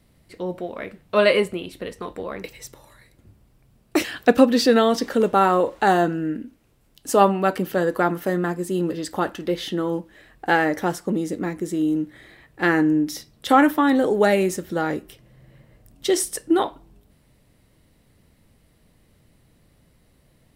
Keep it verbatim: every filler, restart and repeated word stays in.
or boring. Well, it is niche, but it's not boring. It is boring. I published an article about, um, so I'm working for the Gramophone magazine, which is quite traditional, uh, classical music magazine, and trying to find little ways of like, just not